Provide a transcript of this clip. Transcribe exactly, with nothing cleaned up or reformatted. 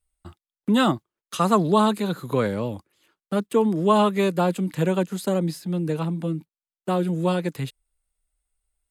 그냥 가사 우아하게가 그거예요. "나 좀 우아하게 나 좀 데려가 줄 사람 있으면 내가 한번 나 좀 우아하게 대신"